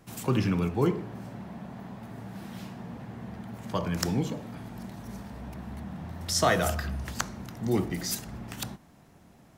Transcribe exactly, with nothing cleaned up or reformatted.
codice per voi, fatene buon uso. Psyduck, Vulpix.